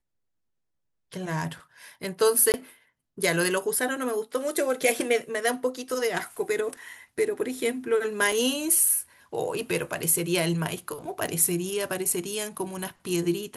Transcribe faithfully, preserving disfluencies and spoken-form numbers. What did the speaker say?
Claro. Entonces, ya lo de los gusanos no me gustó mucho porque ahí me, me da un poquito de asco, pero, pero por ejemplo, el maíz, uy, pero parecería el maíz, ¿cómo parecería? Parecerían como unas piedritas